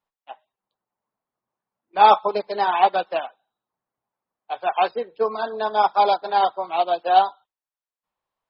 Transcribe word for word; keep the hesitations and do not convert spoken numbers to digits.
ما خلقنا عبثا أفحسبتم أنما خلقناكم عبثا